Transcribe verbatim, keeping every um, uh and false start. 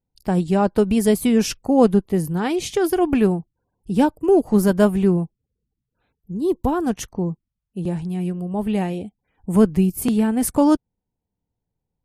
Та я тобі за сю шкоду, ти знаєш, що зроблю? Як муху задавлю. Ні, паночку, ягня йому мовляє, водиці я не сколотив.